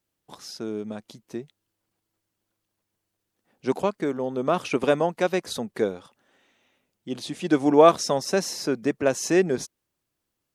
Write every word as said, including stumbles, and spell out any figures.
force m'a quitté. Je crois que l'on ne marche vraiment qu'avec son cœur. Il suffit de vouloir sans cesse se déplacer, ne